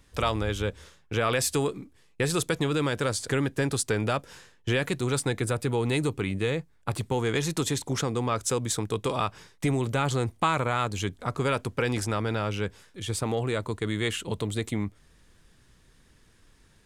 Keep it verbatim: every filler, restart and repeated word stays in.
trávne, že, že ale ja si to, ja si to spätne uvedomujem aj teraz, keď robíme tento stand-up, že aké to úžasné, keď za tebou niekto príde a ti povie, vieš, si to tiež skúšam doma a chcel by som toto a ty mu dáš len pár rád, že ako veľa to pre nich znamená, že, že sa mohli ako keby, vieš, o tom s niekým